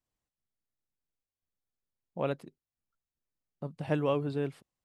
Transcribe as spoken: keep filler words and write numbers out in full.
ولا ت... طب ده حلو قوي زي الفل.